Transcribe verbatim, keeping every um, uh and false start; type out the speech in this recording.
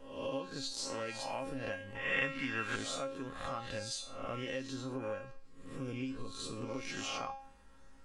Oh, this site's often emptied of their succulent contents on the edges of the web, from the meat hooks of the butcher's shop.